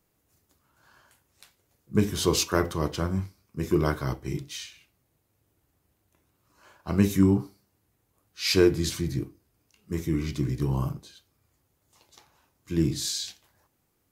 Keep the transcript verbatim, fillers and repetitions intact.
Make you subscribe to our channel. Make you like our page. And make you share this video. Make you reach the video hand. Please.